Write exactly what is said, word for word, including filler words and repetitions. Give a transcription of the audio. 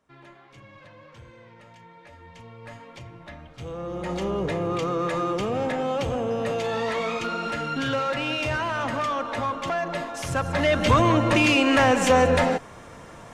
लोरिया होठों पर सपने बुनती नजर